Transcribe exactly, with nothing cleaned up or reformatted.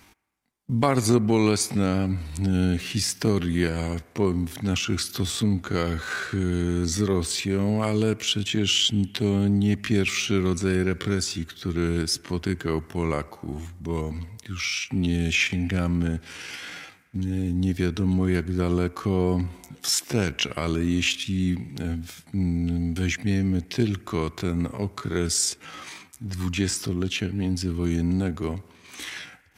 Bardzo bolesna historia w naszych stosunkach z Rosją, ale przecież to nie pierwszy rodzaj represji, który spotykał Polaków, bo już nie sięgamy nie wiadomo jak daleko wstecz, ale jeśli weźmiemy tylko ten okres dwudziestolecia międzywojennego,